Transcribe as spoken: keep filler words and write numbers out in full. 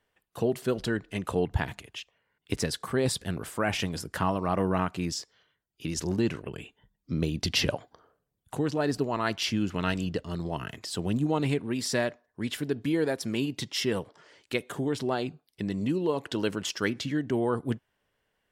cold filtered and cold packaged. It's as crisp and refreshing as the Colorado Rockies. It is literally made to chill. Coors Light is the one I choose when I need to unwind. So when you want to hit reset, reach for the beer that's made to chill. Get Coors Light in the new look delivered straight to your door with